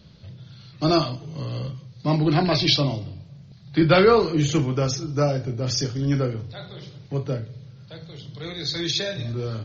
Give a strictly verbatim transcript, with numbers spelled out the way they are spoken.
Mana man bugun hammasi ishdan oldim. Ты довел Юсупу до, до, до всех или не довел? Так точно. Вот так. Так точно. Провели совещание. Да.